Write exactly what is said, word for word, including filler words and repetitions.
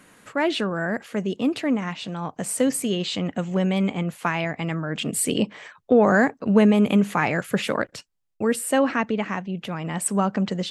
treasurer for the International Association of Women in Fire and Emergency, or Women in Fire for short. We're so happy to have you join us. Welcome to the show.